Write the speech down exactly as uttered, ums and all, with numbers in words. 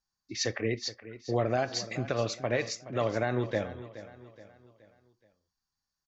i secrets guardats entre les parets del gran hotel.